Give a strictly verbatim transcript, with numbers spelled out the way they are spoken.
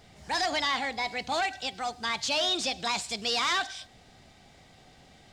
Brother, when I heard that report, it broke my chains, it blasted me out.